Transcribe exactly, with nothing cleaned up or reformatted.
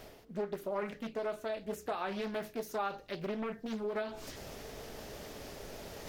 जो डिफॉल्ट की तरफ है, जिसका आईएमएफ के साथ एग्रीमेंट नहीं हो रहा।